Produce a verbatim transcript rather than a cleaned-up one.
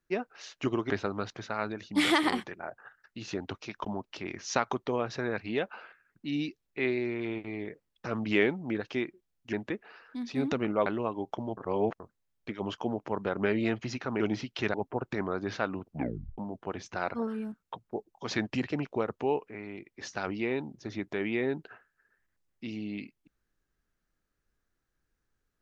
yo creo que pesas más pesadas del gimnasio desde la, y siento que como que saco toda esa energía y eh, también, mira que gente, sino Ujú. también lo hago, lo hago como pro, digamos como por verme bien físicamente, yo ni siquiera hago por temas de salud, no, como por estar, Obvio. como, o sentir que mi cuerpo eh, está bien, se siente bien y